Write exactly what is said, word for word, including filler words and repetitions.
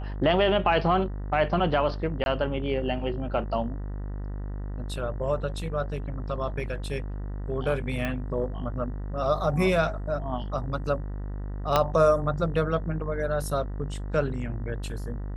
Language में Python Python और JavaScript ज़्यादातर मेरी लैंग्वेज में करता हूँ। अच्छा, बहुत अच्छी बात है कि मतलब आप एक अच्छे कोडर भी हैं। तो मतलब अ, अभी अ, अ, हाँ अ, मतलब आप अ, मतलब डेवलपमेंट वगैरह सब कुछ कर लिए होंगे अच्छे से।